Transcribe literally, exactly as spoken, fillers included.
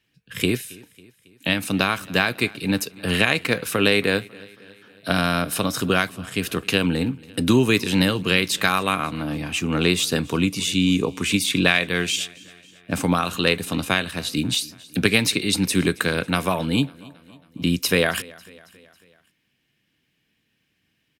gif. En vandaag duik ik in het rijke verleden uh, van het gebruik van gif door Kremlin. Het doelwit is een heel breed scala aan uh, ja, journalisten en politici, oppositieleiders en voormalige leden van de Veiligheidsdienst. De bekendste is natuurlijk uh, Navalny, die twee jaar